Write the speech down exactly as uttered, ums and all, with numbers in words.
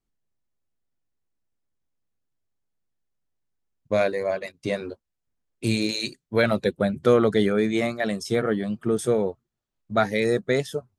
Vale, vale, entiendo. Y bueno, te cuento lo que yo viví en el encierro. Yo incluso bajé de peso